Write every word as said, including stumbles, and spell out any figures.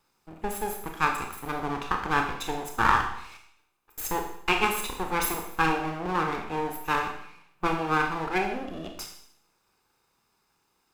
This is the context that I'm going to talk about it too as well. So I guess to oversimplify even more is that when you are hungry, you eat.